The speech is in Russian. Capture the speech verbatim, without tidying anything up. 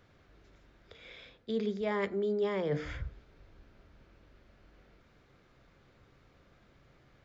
Илья Миняев.